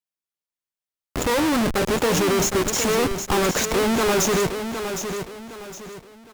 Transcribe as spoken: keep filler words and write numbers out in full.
Fou una petita jurisdicció a l'extrem de la jurisdicció.